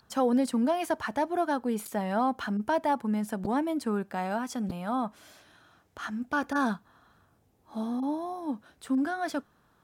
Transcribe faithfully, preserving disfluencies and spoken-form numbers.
저 오늘 종강에서 바다 보러 가고 있어요. 밤바다 보면서 뭐 하면 좋을까요? 하셨네요. 밤바다. 어, 종강하셨...